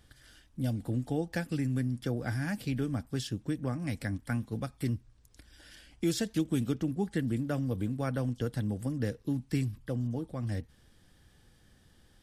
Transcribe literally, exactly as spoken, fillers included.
nhằm củng cố các liên minh châu Á khi đối mặt với sự quyết đoán ngày càng tăng của Bắc Kinh. Yêu sách chủ quyền của Trung Quốc trên Biển Đông và Biển Hoa Đông trở thành một vấn đề ưu tiên trong mối quan hệ